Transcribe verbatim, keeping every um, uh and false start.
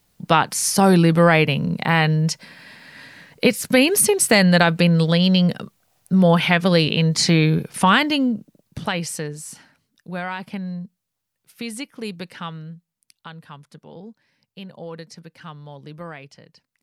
but so liberating. And it's been since then that I've been leaning more heavily into finding places where I can physically become uncomfortable in order to become more liberated.